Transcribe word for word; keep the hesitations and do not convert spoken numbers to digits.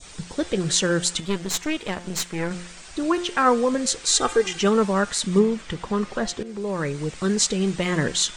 The clipping serves to give the street atmosphere in which our women's suffrage Joan of Arcs moved to conquest and glory with unstained banners.